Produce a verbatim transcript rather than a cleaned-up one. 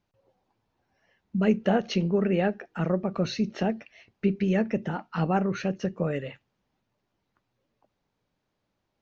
Baita txingurriak, arropako zitzak, pipiak eta abar uxatzeko ere.